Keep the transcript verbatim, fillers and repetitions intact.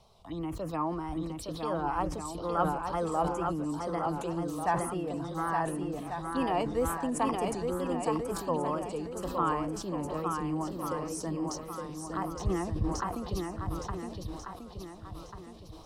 you know, for Velma in particular, I just love, I love digging into that and being sassy and sassy and, you know, there's things I have to dig really deep for to find, you know, those nuances and, I, you know, I think, you know, I think, I think, you know,